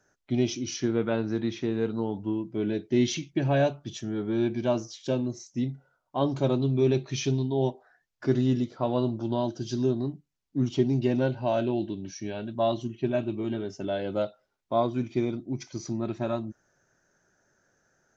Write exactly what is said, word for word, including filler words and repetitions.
Güneş ışığı ve benzeri şeylerin olduğu böyle değişik bir hayat biçimi. Böyle biraz nasıl diyeyim, Ankara'nın böyle kışının o grilik, havanın bunaltıcılığının ülkenin genel hali olduğunu düşün yani. Bazı ülkelerde böyle mesela, ya da bazı ülkelerin uç kısımları falan